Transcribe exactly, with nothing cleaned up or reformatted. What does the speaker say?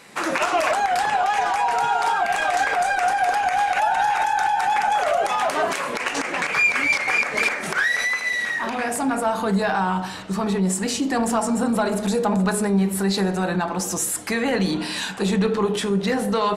Ahoj, já jsem na záchodě a doufám, že mě slyšíte. Musela jsem sem zalít, protože tam vůbec není nic slyšet, je to tady naprosto skvělý. Takže doporučuji Jazz Dog.